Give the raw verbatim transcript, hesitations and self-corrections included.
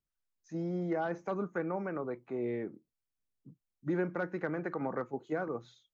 Sí, ha estado el fenómeno de que viven prácticamente como refugiados.